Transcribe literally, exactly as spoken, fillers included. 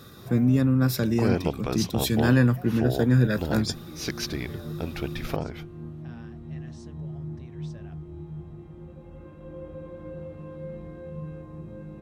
defendían una salida anticonstitucional en los primeros años de la transición.